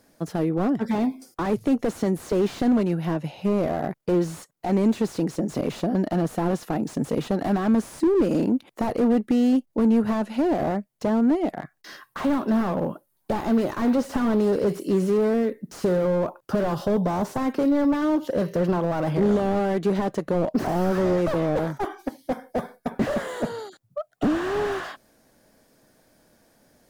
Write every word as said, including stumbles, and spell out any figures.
I'll tell you why. Okay. I think the sensation when you have hair is an interesting sensation and a satisfying sensation. And I'm assuming that it would be when you have hair down there. I don't know. Yeah, I mean, I'm just telling you, it's easier to put a whole ball sack in your mouth if there's not a lot of hair. Lord, you had to go all the way there.